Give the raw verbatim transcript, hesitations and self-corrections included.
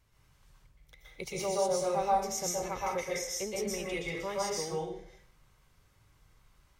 It is also home to Saint Patrick's Intermediate High School,